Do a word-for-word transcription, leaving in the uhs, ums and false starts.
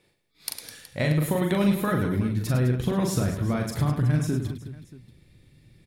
And before we go any further, we need to tell you that Pluralsight provides comprehensive